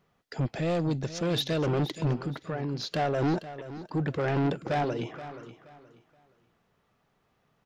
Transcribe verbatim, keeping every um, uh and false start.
Compare with the first element in Gudbrandsdalen, Gudbrand Valley.